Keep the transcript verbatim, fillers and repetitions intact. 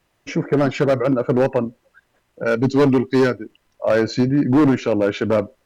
نشوف كمان شباب عندنا في الوطن بتولوا القياده. اه يا سيدي قولوا ان شاء الله يا شباب.